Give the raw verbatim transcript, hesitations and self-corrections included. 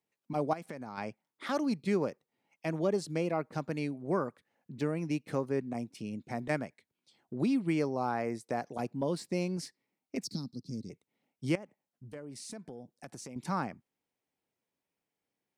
my wife and I, how do we do it? And what has made our company work during the COVID nineteen pandemic? We realized that, like most things, it's complicated, yet very simple at the same time.